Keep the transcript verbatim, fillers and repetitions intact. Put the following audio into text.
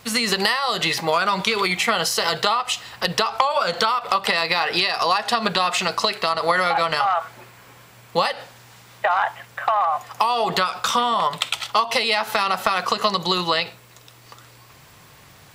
use these analogies more. I don't get what you're trying to say. Adoption, adopt, oh, adopt, okay, I got it. Yeah, a lifetime adoption, I clicked on it. Where do I go now? What? Dot com. Oh, dot com. Okay, yeah, I found, I found, I click on the blue link.